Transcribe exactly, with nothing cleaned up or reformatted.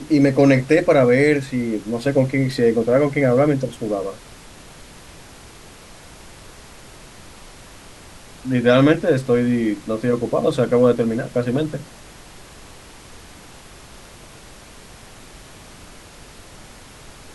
y me conecté para ver si, no sé con quién, si encontraba con quién hablar mientras jugaba. Literalmente estoy, no estoy ocupado, o sea, acabo de terminar, casi mente.